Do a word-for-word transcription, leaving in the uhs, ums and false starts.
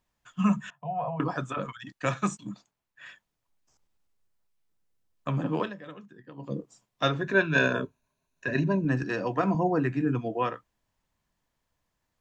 هو أول واحد زار أمريكا أصلا. أما أنا بقول لك، أنا قلت الإجابة خلاص على فكرة. ال- تقريبا أوباما هو اللي جه لمبارك.